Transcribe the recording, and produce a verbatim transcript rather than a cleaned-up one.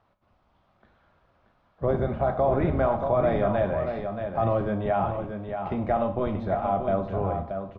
Roedd yn rhagori mewn chwaraeon eraill pan oedd yn iau, cyn ganolbwyntio ar bêl-droed.